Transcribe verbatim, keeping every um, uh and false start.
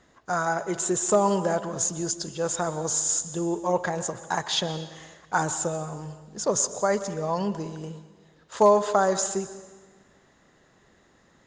Uh, it's a song that was used to just have us do all kinds of action. As um, this was quite young, the four, five, six.